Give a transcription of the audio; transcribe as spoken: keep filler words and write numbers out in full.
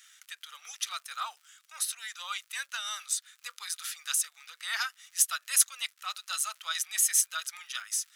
arquitetura multilateral, construído há oitenta anos depois do fim da Segunda Guerra, está desconectado das atuais necessidades mundiais.